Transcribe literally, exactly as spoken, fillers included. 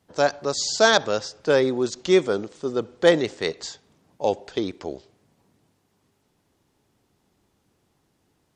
that the Sabbath day was given for the benefit of people.